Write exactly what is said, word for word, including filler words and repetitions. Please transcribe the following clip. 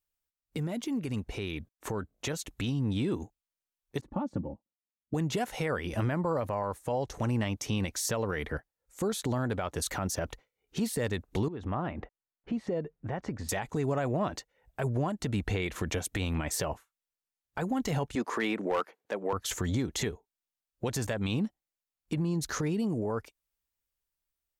Imagine getting paid for just being you. It's possible. When Jeff Harry, a member of our Fall twenty nineteen Accelerator, first learned about this concept, he said it blew his mind. He said, "That's exactly what I want. I want to be paid for just being myself." I want to help you create work that works for you too. What does that mean? It means creating work